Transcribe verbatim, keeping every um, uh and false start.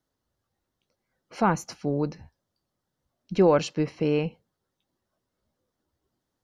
Fast food. Gyors büfé.